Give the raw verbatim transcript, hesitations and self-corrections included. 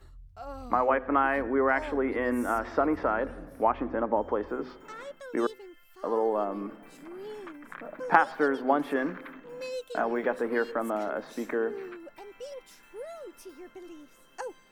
My wife and I, we were actually in uh, Sunnyside, Washington, of all places. We were a little um, pastor's luncheon. Uh, we got to hear from a, a speaker.